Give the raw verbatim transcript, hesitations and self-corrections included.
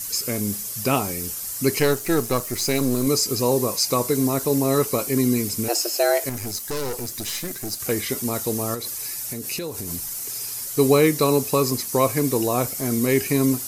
and dying. The character of Doctor Sam Loomis is all about stopping Michael Myers by any means necessary, and his goal is to shoot his patient Michael Myers and kill him. The way Donald Pleasence brought him to life and made him